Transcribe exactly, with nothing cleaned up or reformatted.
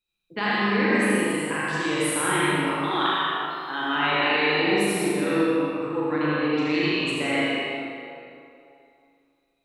That nervousness is actually a sign that you're on. Um, I I I used to know before running big trainings that